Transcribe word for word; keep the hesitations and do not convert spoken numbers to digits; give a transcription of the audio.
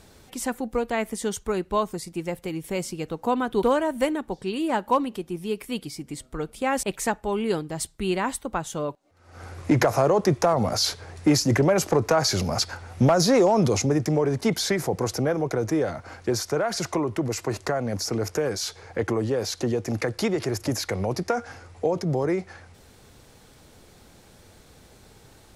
Αφού πρώτα έθεσε ως προϋπόθεση τη δεύτερη θέση για το κόμμα του, τώρα δεν αποκλείει ακόμη και τη διεκδίκηση της πρωτιάς, εξαπολύοντας πειρά στο Πασόκ. Η καθαρότητά μας, οι συγκεκριμένες προτάσεις μας, μαζί όντως με τη τιμωρητική ψήφο προς τη Νέα Δημοκρατία για τις τεράστιες κολοτούμπες που έχει κάνει από τις τελευταίες εκλογές και για την κακή διαχειριστική της ικανότητα, ό,τι μπορεί